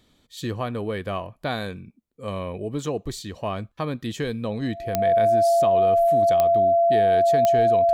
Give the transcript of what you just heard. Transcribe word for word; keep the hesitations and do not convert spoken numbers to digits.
喜欢的味道，但呃，我不是说我不喜欢，他们的确浓郁甜美，但是少了复杂度，也欠缺一种